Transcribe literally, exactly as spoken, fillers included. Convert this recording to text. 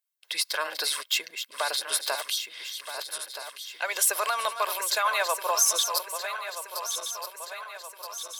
и странно да звучи, бързо доставки. Ами да се върнем на първоначалния въпрос.